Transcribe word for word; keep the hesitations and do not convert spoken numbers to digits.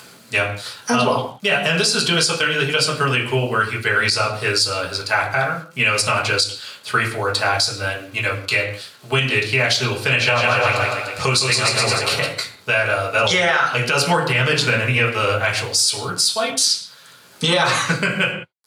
Yeah. As um, well. Yeah, and this is doing something, he does something really cool where he varies up his uh, his attack pattern. You know, it's not just three, four attacks and then, you know, get winded. He actually will finish out by like, like, like posting up as a kick that uh, that'll, yeah. like does more damage than any of the actual sword swipes. Yeah.